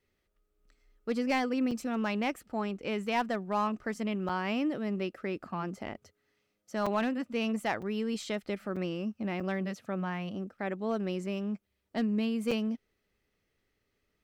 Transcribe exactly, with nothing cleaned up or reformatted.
Which is going to lead me to my next point, is they have the wrong person in mind when they create content. So one of the things that really shifted for me, and I learned this from my incredible, amazing, amazing